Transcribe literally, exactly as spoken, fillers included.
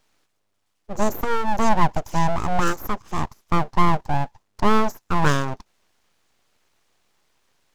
The same year became a massive hit for girl group Girls Aloud.